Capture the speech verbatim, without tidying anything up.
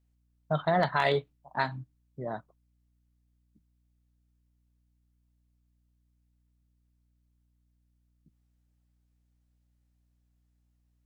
nó khá là hay ăn. Dạ.